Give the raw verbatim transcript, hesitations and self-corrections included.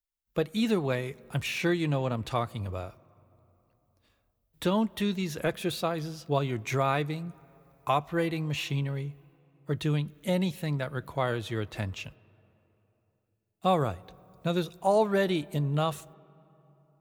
But either way, I'm sure you know what I'm talking about. Don't do these exercises while you're driving, operating machinery, or doing anything that requires your attention. All right, now there's already enough